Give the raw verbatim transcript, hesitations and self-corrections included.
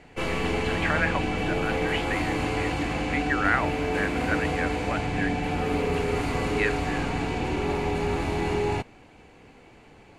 to try to help them to understand and to figure out that, that again, what their gift is.